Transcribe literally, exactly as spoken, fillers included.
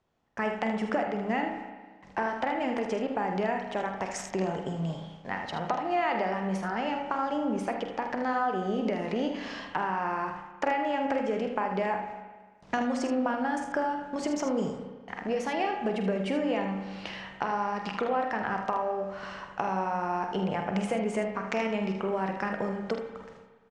kaitan juga dengan uh, tren yang terjadi pada corak tekstil ini. Nah, contohnya adalah misalnya yang paling bisa kita kenali dari uh, tren yang terjadi pada uh, musim panas ke musim semi. Nah, biasanya baju-baju yang uh, dikeluarkan atau uh, ini apa desain-desain pakaian yang dikeluarkan untuk